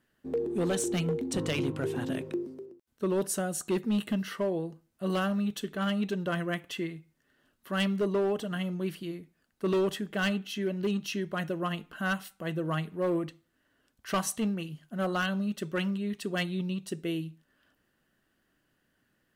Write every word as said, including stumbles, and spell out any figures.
You're listening to Daily Prophetic. The Lord says, "Give me control. Allow me to guide and direct you. For I am the Lord and I am with you, the Lord who guides you and leads you by the right path, by the right road. Trust in me and allow me to bring you to where you need to be."